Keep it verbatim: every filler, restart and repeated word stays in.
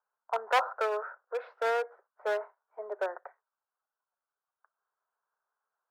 An Dochtúr Rishford de Hindenburg.